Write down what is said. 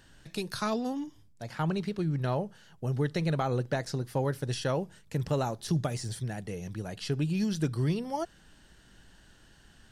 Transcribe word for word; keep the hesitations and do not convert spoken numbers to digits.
Second column. Like how many people you know, when we're thinking about a look back to look forward for the show, can pull out two Bisons from that day and be like, should we use the green one?